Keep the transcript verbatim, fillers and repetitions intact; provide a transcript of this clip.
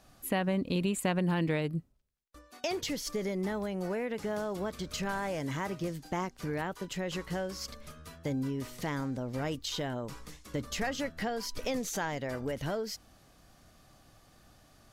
seven eighty-seven hundred. Interested in knowing where to go, what to try, and how to give back throughout the Treasure Coast? Then you've found the right show. The Treasure Coast Insider with host